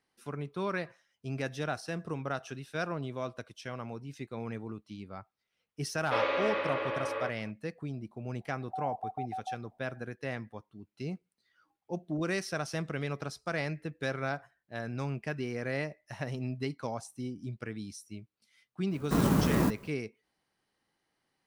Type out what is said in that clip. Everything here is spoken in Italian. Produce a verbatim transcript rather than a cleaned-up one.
fornitore ingaggerà sempre un braccio di ferro ogni volta che c'è una modifica o un'evolutiva, e sarà o troppo trasparente, quindi comunicando troppo e quindi facendo perdere tempo a tutti, oppure sarà sempre meno trasparente per eh, non cadere eh, in dei costi imprevisti. Quindi cosa succede? Che